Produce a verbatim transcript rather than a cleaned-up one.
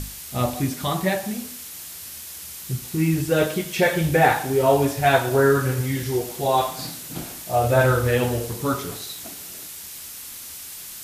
uh, please contact me. And please uh, keep checking back. We always have rare and unusual clocks uh, that are available for purchase.